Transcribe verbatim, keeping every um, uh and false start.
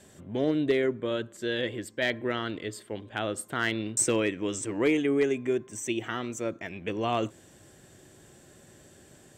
born there, but uh, his background is from Palestine. So it was really really good to see Hamza and Bilal.